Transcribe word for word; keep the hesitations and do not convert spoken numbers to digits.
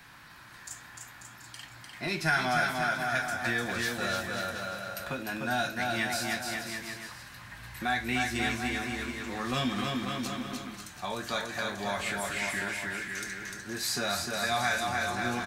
Anytime, Anytime I, I have to deal with uh, uh, putting a nut against magnesium or aluminum, I always like to have a washer for sure. This, uh, they all have a little